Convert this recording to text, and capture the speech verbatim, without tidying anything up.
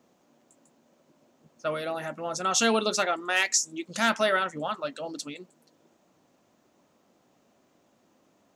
So that way it only happened once. And I'll show you what it looks like on max. And you can kind of play around if you want, like go in between.